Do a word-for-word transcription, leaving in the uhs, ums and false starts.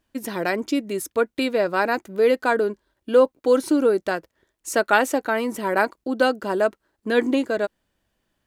झाडांची दिसपट्टी वेव्हारांत वेळ काडून लोक पोरसूं रोयतात, सकाळ सकाळीं झाडांक उदक घालप, नडणी करप